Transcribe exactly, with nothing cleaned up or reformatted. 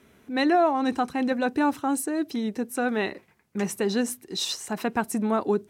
Mais là, on est en train de développer en français, puis tout ça, mais, mais c'était juste... Ça fait partie de moi au,